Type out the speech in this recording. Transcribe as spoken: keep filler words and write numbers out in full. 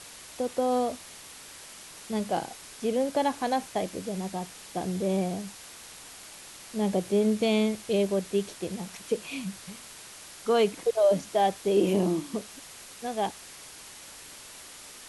人となんか自分から話すタイプじゃなかったんで、なんか全然英語できてなくてすごい苦労したっていう。なんか